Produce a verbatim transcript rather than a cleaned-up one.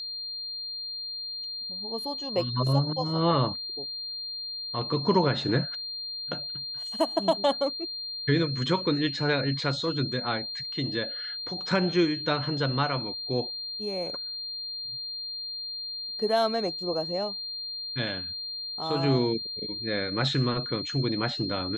그거 소주 맥주 섞어서. 아, 아, 거꾸로 가시네? 저희는 무조건 일 차, 일 차 소주인데, 아, 특히 이제 폭탄주 일단 한 잔 말아 먹고, 예. 그 다음에 맥주로 가세요? 예, 아, 소주, 예, 마실 만큼 충분히 마신 다음에,